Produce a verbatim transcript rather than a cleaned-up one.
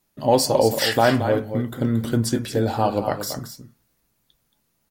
Außer auf Schleimhäuten können prinzipiell Haare wachsen.